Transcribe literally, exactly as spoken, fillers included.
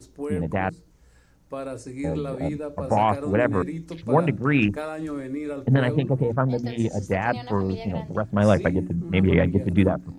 being a dad, para seguir la vida, a, a boss, whatever, to one degree, and then I think, okay, if I'm going to be a dad for, you know, the rest of my life, I get to, maybe I get to do that for